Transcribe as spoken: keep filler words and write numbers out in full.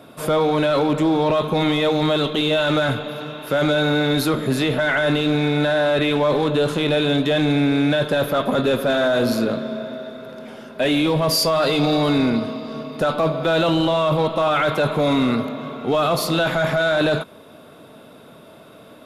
توفون أجوركم يوم القيامة فمن زحزح عن النار وأدخل الجنة فقد فاز. أيها الصائمون، تقبل الله طاعتكم وأصلح حالكم.